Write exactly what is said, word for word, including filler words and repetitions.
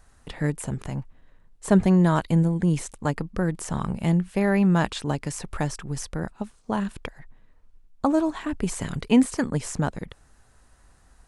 It heard something, something not in the least like a bird song and very much like a suppressed whisper of laughter, a little happy sound instantly smothered.